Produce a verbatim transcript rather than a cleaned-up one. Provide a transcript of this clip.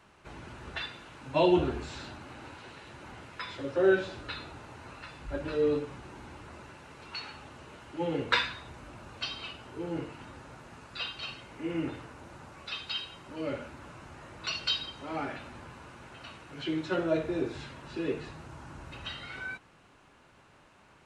boulders. So first, I do one, one, mm, four, five. Make sure you turn it like this. Six.